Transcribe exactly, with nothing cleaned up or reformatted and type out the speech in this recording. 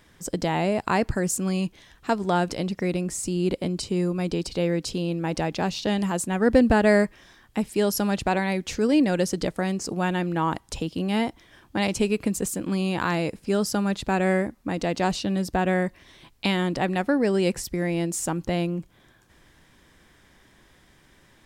a day. I personally have loved integrating seed into my day-to-day routine. My digestion has never been better. I feel so much better, and I truly notice a difference when I'm not taking it. When I take it consistently, I feel so much better. My digestion is better, and I've never really experienced something